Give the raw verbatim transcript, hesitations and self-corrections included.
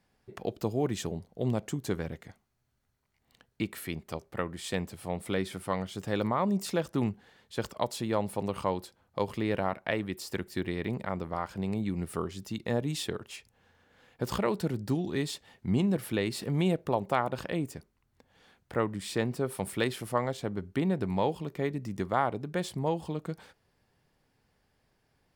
op de horizon om naartoe te werken. Ik vind dat producenten van vleesvervangers het helemaal niet slecht doen, zegt Adse-Jan van der Goot, hoogleraar eiwitstructurering aan de Wageningen University and Research. Het grotere doel is minder vlees en meer plantaardig eten. Producenten van vleesvervangers hebben binnen de mogelijkheden die er waren de best mogelijke